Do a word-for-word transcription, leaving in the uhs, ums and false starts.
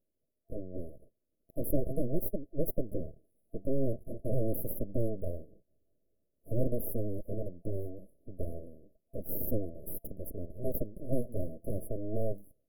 in you. And so, again, what's the, what's the being? The being in here is just a being being. I want to be free, I want to be being. It's freeness to this moment. And that's a great day. It's a love